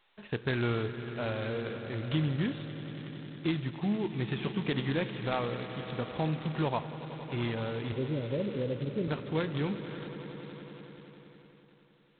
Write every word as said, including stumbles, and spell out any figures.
qui s'appelle euh, euh, Geminius, et du coup, mais c'est surtout Caligula qui va, euh, qui, qui va prendre toute l'aura. Et euh, il revient à Rennes, et elle a fait vers toi, Guillaume.